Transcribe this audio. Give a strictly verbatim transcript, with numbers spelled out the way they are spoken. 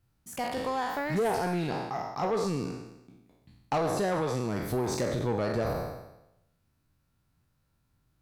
skeptical at first? Yeah, I mean, I, I wasn't, I would say I wasn't like fully skeptical, but I definitely